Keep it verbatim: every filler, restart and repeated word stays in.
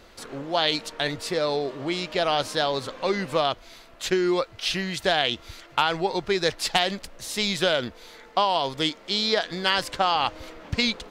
Wait until we get ourselves over to Tuesday and what will be the tenth season of the eNASCAR Peak